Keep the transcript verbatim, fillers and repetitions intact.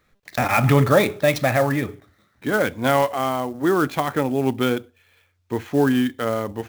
Uh, I'm doing great. Thanks, Matt. How are you? Good. Now, uh, we were talking a little bit before you uh, before